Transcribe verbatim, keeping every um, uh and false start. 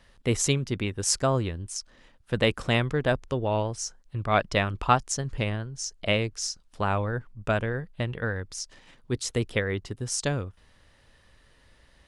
They seemed to be the scullions, for they clambered up the walls and brought down pots and pans, eggs, flour, butter, and herbs, which they carried to the stove.